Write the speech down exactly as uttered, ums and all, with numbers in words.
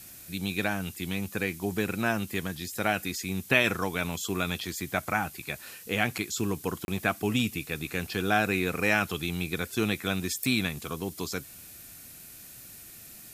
di migranti, mentre governanti e magistrati si interrogano sulla necessità pratica e anche sull'opportunità politica di cancellare il reato di immigrazione clandestina introdotto sette